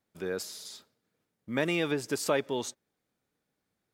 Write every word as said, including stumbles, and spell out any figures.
this, many of his disciples